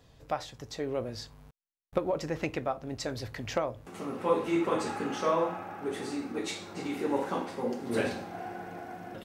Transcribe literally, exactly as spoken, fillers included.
faster with the two rubbers. But what do they think about them in terms of control? From a point, viewpoint of control, which was which did you feel more comfortable with?